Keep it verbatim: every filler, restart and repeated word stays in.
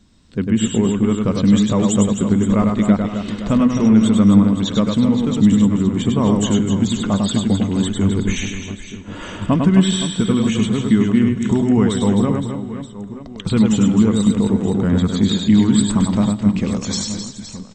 Tebis ყოველდღიურად გაცემის დაუსახელებელი პრაქტიკა თანამშრომლებსა და მამაკაცის გაცემა მოხდეს მიზნობრიობისა და აუცილებლობის მკაცრი კონტროლის პირობებში. ამ თემის დეტალების შესახებ გიორგი გოგუა ისაუბრა ზემოხსენებული არასამთავრობო ორგანიზაციის იურის თამთა მიქელაძეს.